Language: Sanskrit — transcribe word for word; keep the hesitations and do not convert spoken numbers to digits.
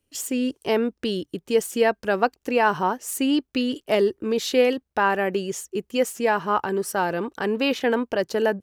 सी.एम्.पी इत्यस्य प्रवक्त्र्याः सी.पी.एल्. मिशेल् पाराडीस् इत्यस्याः अनुसारम् अन्वेषणं प्रचलद्।